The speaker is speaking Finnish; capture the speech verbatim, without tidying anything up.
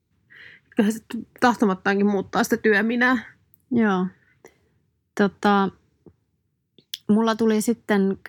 Kyllähän se tahtomattaankin muuttaa sitä työminää. Joo. Tota, mulla tuli sitten